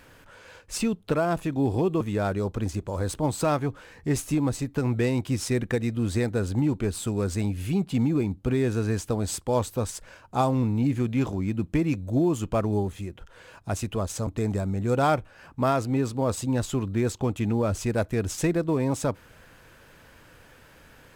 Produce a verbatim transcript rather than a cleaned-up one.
Se o tráfego rodoviário é o principal responsável, estima-se também que cerca de duzentas mil pessoas em vinte mil empresas estão expostas a um nível de ruído perigoso para o ouvido. A situação tende a melhorar, mas mesmo assim a surdez continua a ser a terceira doença